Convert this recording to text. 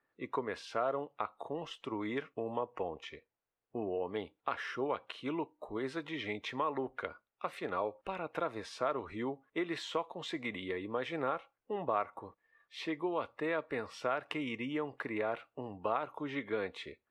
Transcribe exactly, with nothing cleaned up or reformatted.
e começaram a construir uma ponte. O homem achou aquilo coisa de gente maluca. Afinal, para atravessar o rio, ele só conseguiria imaginar um barco. Chegou até a pensar que iriam criar um barco gigante,